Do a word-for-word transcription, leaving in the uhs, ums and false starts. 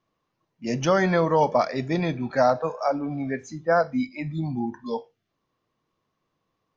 Viaggiò in Europa e venne educato all'Università di Edimburgo.